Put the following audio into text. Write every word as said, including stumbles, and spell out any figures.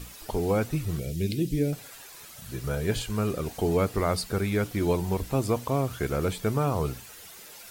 قواتهما من ليبيا، بما يشمل القوات العسكرية والمرتزقة، خلال اجتماع